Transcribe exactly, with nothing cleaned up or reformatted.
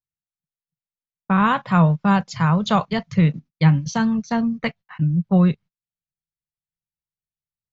把頭髮炒作一團，人生真的很灰